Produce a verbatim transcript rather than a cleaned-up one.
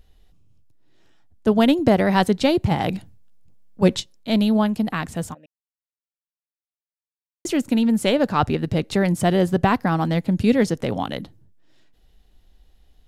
The winning bidder has a JPEG, which anyone can access on the users can even save a copy of the picture and set it as the background on their computers if they wanted.